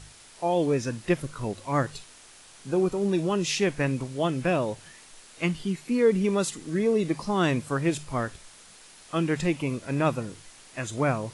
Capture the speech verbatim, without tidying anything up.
always a difficult art, though with only one ship and one bell, and he feared he must really decline for his part, undertaking another as well.